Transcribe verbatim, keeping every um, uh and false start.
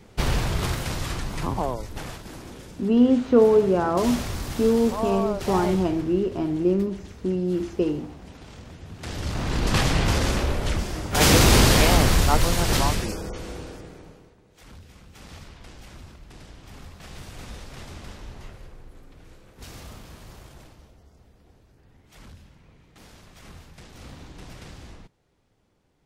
Oh. Wee Cho Yao, Q Ken Chuan Henry, and Lim Swee Say. I guess you can. Not going on the mountain.